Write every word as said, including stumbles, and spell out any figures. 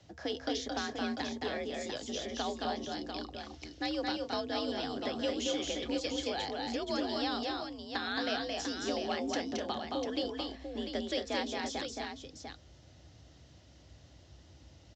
可以二十八天打第二剂，就是高端疫苗。那又把高端疫苗的优势给凸显出来。如果你要打两剂有完整的保护力，你的最佳选项。